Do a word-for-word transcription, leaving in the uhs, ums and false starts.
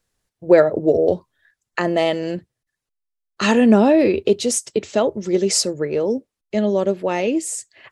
we're at war. And then, I don't know, it just, it felt really surreal in a lot of ways.